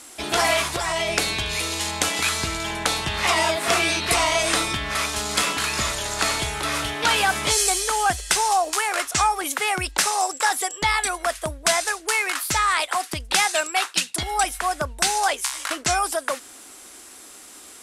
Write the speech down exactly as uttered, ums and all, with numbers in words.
Play, play. Every day. Way up in the North Pole, where it's always very cold. Doesn't matter what the weather, we're inside all together, making toys for the boys and girls of the